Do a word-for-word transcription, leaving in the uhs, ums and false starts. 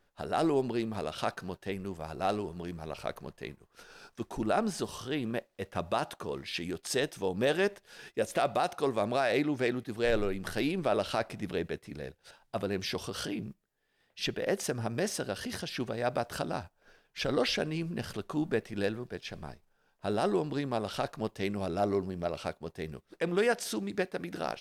הללו אומרים הלכה כמותנו, והללו אומרים הלכה כמותנו. וכולם זוכרים את הבת קול שיוצאת ואומרת, יצאה בת קול ואמרה, אילו ואילו דברי אלוהים חיים, והלכה כדברי בית הלל. אבל הם שוכחים שבעצם המסר הכי חשוב היה בהתחלה. שלוש שנים נחלקו בית הלל ובית שמאי. הללו אומרים הלכה כמותנו, הללו אומרים הלכה כמותנו. הם לא יצאו מבית המדרש.